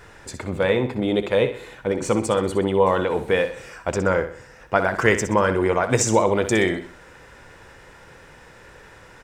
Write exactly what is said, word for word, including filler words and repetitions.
to convey and communicate. I think sometimes when you are a little bit, I don't know, like that creative mind, or you're like, this is what I want to do,